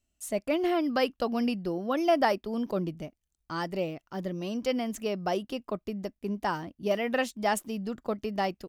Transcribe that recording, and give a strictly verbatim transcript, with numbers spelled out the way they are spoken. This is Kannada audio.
ಸೆಕೆಂಡ್ ಹ್ಯಾಂಡ್ ಬೈಕ್ ತಗೊಂಡಿದ್ದು ಒಳ್ಳೇದಾಯ್ತು ಅನ್ಕೊಂಡಿದ್ದೆ, ಆದ್ರೆ ಅದ್ರ್ ಮೇಂಟೆನೆನ್ಸ್‌ಗೆ ಬೈಕಿಗ್ ಕೊಟ್ಟಿದ್ದಕ್ಕಿಂತ ಎರಡ್ರಷ್ಟ್ ಜಾಸ್ತಿ ದುಡ್ಡ್ ಕೊಟ್ಟಿದ್ದಾಯ್ತು.